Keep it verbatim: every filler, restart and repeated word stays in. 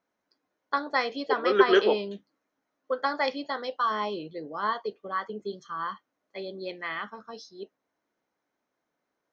ตั้งใจที่จะไม่ไปเอง คุณตั้งใจที่จะไม่ไป หรือว่าติดธุระจริง ๆ คะ? ใจเย็น ๆ นะ ค่อย ๆ คิด